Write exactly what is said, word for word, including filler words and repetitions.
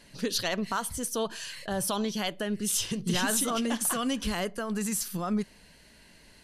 beschreiben? Passt es so äh, sonnig, heiter ein bisschen? Ja, sonnig, sonnig, heiter und es ist Vormittag.